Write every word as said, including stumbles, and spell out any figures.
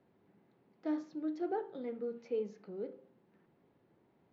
does Murtabak Lembu taste good?